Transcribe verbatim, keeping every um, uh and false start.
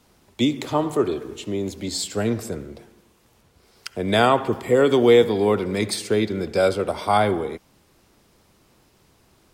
Be comforted, which means be strengthened. And now prepare the way of the Lord and make straight in the desert a highway.